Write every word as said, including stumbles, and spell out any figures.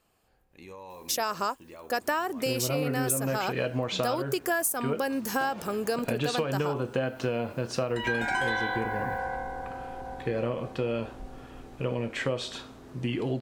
शाह कतार देशेन सह दौतिक संबंध भंगम कृतवन्तः.